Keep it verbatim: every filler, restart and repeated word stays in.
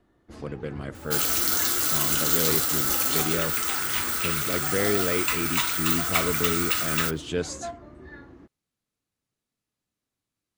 would have been my first song that really through this video. It was like very late eighty-two probably, and it was just